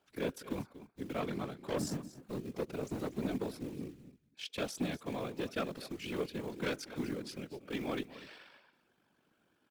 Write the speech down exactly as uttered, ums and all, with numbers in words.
v Grécku vybrali ma na Kos. To teraz nezabudnem, bol som šťastný ako malé dieťa, lebo som v živote nebol v Grécku, v živote som nebol pri mori.